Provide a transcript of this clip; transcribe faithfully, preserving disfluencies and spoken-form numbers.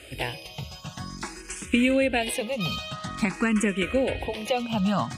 비오의 방송은 객관적이고 공정하며